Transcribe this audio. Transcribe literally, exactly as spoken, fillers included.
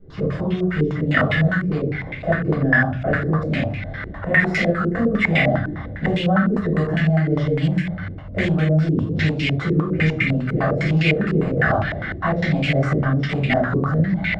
교통 비용이 automatic termina разделение. Register включая регламентирует выполнение движений эй один, эй два, пятнадцать, один, один, один, один, один, один, один, один,